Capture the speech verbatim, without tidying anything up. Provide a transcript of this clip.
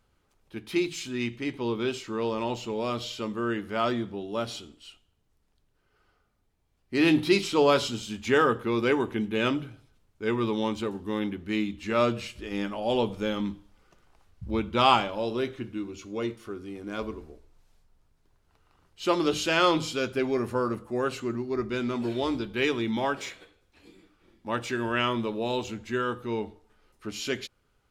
to teach the people of Israel and also us some very valuable lessons. He didn't teach the lessons to Jericho. They were condemned. They were the ones that were going to be judged, and all of them would die. All they could do was wait for the inevitable. Some of the sounds that they would have heard, of course, would, would have been, number one, the daily march, marching around the walls of Jericho for six